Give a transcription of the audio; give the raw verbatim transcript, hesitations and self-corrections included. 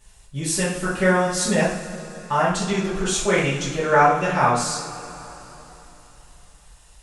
You sent for Carolyn Smith. I'm to do the persuading to get her out of the house.